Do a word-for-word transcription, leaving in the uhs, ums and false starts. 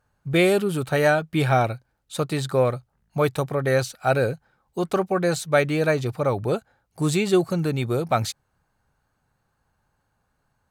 बे रुजुथाया बिहार, छत्तीसगढ़, मध्य प्रदेश आरो उत्तर प्रदेश बायदि रायजोफोरावबो गुजि जौखोन्दोनिबो बांसिन।